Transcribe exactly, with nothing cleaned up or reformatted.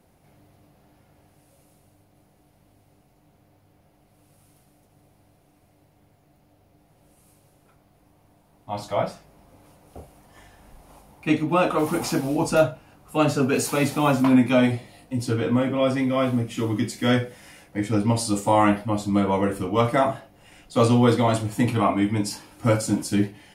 Nice, guys. Okay, good work. Grab a quick sip of water. Find yourself a bit of space, guys. I'm going to go into a bit of mobilising, guys. Make sure we're good to go. Make sure those muscles are firing, nice and mobile, ready for the workout. So as always, guys, we're thinking about movements pertinent to